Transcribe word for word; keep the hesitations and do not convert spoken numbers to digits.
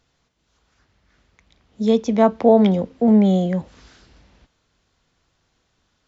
я тебя помню умею